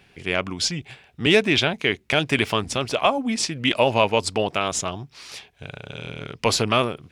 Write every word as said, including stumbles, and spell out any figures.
agréable aussi. Mais il y a des gens que, quand le téléphone sonne, ils disent « Ah oui, Sylvie, on va avoir du bon temps ensemble. Euh, » Pas seulement